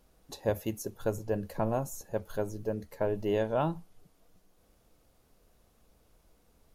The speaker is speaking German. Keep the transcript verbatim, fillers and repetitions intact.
Herr Vizepräsident Kallas, Herr Präsident Caldeira!